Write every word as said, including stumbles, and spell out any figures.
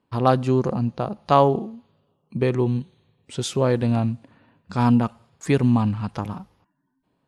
halajur anta tahu belum sesuai dengan kehendak firman hatala.